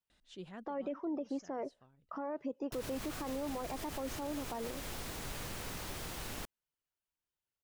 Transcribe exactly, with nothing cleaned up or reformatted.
তই দেখোন দেখিছই, ঘৰৰ ভেটি গোটেইটো খানিও মই এটা পইচাও নাপালোঁ।